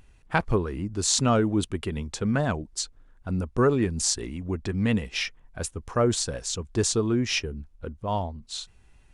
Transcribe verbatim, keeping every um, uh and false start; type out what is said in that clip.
Happily, the snow was beginning to melt, and the brilliancy would diminish as the process of dissolution advanced.